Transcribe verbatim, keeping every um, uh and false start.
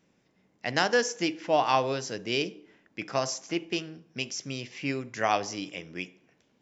another sleep four hours a day because sleeping makes me feel drowsy and weak